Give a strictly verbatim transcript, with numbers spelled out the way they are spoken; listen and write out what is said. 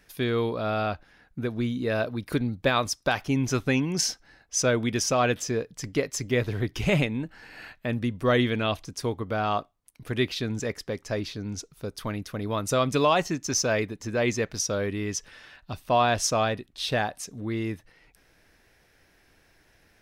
feel uh, that we uh, we couldn't bounce back into things. So we decided to, to get together again and be brave enough to talk about predictions, expectations for twenty twenty-one. So I'm delighted to say that today's episode is a fireside chat with